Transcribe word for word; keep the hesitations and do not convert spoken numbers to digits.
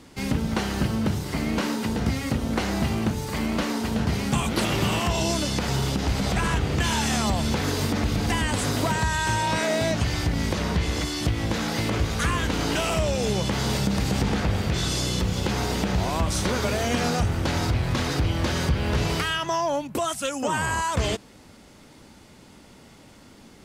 Bust it wide open.